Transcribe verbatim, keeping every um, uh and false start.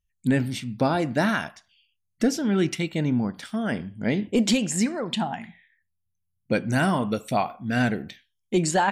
And if you buy that, it doesn't really take any more time, right? It takes zero time. But now the thought mattered. Exactly.